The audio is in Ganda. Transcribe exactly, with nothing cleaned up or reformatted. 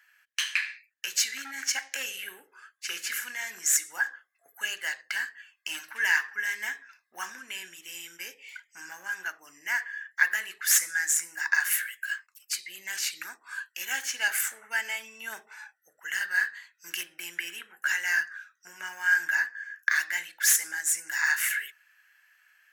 Ekibiina kya A U kye kivunaanyizibwa ku kwegatta enkulaakulana wamu n'emirembe mu mawanga gonna agali ku ssemazi nga Africa. Ekibiina kino era kirafuubana nnyo okulaba ng'eddembe libukala mu mawanga agali ku ssemazi nga Africa.